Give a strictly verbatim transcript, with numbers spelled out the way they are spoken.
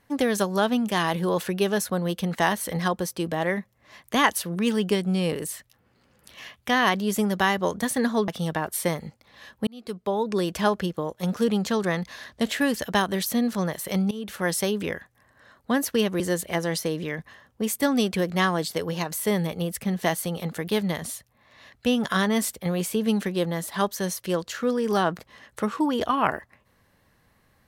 There is a loving God who will forgive us when we confess and help us do better. That's really good news. God, using the Bible, doesn't hold back about sin. We need to boldly tell people, including children, the truth about their sinfulness and need for a Savior. Once we have Jesus as our Savior, we still need to acknowledge that we have sin that needs confessing and forgiveness. Being honest and receiving forgiveness helps us feel truly loved for who we are.